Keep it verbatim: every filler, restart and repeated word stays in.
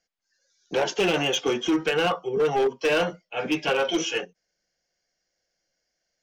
Gaztelaniazko itzulpena hurrengo urtean argitaratu zen.